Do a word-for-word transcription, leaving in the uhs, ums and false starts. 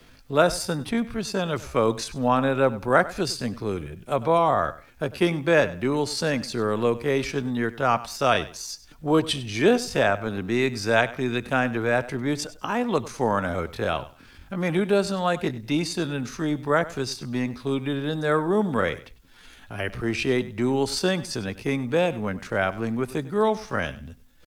Less than two percent of folks wanted a breakfast included, a bar, a king bed, dual sinks, or a location near top sites, which just happen to be exactly the kind of attributes I look for in a hotel. I mean, who doesn't like a decent and free breakfast to be included in their room rate? I appreciate dual sinks and a king bed when traveling with a girlfriend.